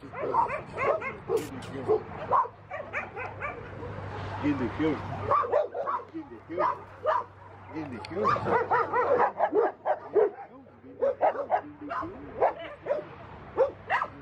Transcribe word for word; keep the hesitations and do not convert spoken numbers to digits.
Get the kill. Get the kill. Get the kill. Get the kill.